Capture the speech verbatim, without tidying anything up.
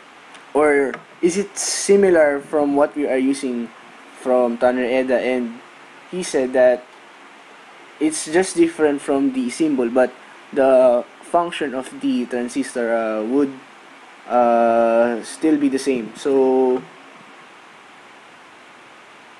Or is it similar from what we are using from Tanner Eda? And he said that it's just different from the symbol, but the function of the transistor uh, would uh, still be the same. So